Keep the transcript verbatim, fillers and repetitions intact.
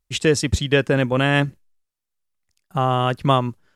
Pište, jestli přijdete nebo ne. A ať mám